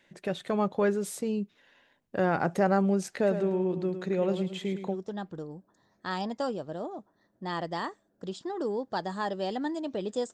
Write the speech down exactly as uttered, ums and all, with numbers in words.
Que acho que é uma coisa assim, ah, até na música do, do Crioula a gente తిరుగుతున్నప్పుడు ఆయనతో ఎవరో నారద కృష్ణుడు పదహారు వేల మందిని పెళ్లి చేసుకు